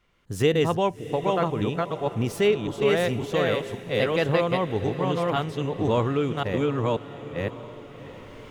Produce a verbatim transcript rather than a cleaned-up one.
যে দেশভাৱৰ পোষকতা কৰি নিচেই ওচৰে ওচৰে একেধৰণৰ বহু অনুষ্ঠান গঢ় লৈ উঠে।